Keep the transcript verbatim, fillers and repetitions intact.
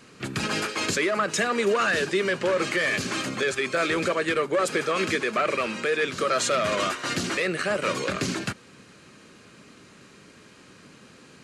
Se llama Tell Me Why, dime por qué. Desde Italia, un caballero guaspetón que te va a romper el corazón. Ben Harrow.